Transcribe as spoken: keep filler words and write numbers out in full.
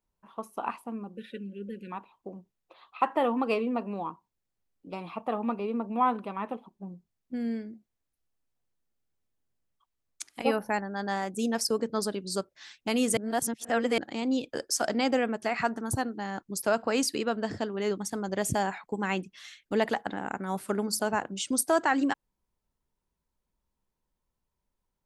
خاصة أحسن ما تدخّل ولادها جامعات حكومة، حتى لو هُم جايبين مجموع، يعني حتى لو هُم جايبين مجموع الجامعات الحكومة. إمم. أيوه بالضبط. فعلًا، أنا دي نفس وجهة نظري بالضبط، يعني زي مثلًا في أولاد يعني ص نادر لمّا تلاقي حد مثلًا مستواه كويس ويبقى مدخّل ولاده مثلًا مدرسة حكومة عادي، يقول لك لأ أنا أنا هاوفّر لهم مستوى تع مش مستوى تعليم